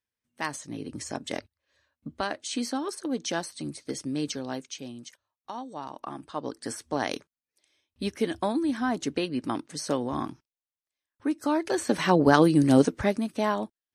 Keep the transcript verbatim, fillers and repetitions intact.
Fascinating subject. But she's also adjusting to this major life change, all while on public display. You can only hide your baby bump for so long. Regardless of how well you know the pregnant gal,